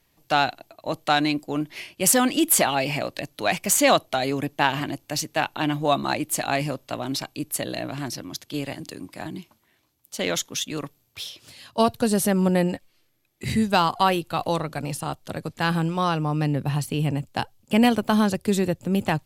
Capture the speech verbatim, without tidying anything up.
ottaa, ottaa niin kuin, ja se on itse aiheutettu. Ehkä se ottaa juuri päähän, että sitä aina huomaa itse aiheuttavansa itselleen vähän semmoista kiireen tynkää, niin se joskus jurppii. Ootko se semmoinen hyvä aika-organisaattori, kun tämähän maailma on mennyt vähän siihen, että keneltä tahansa kysyt, että mitä